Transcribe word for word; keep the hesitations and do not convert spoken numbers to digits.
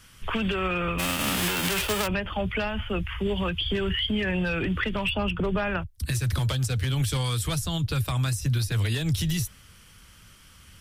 Beaucoup de, de, de choses à mettre en place pour qu'il y ait aussi une, une prise en charge globale. Et cette campagne s'appuie donc sur soixante pharmacies de Sévrienne qui disent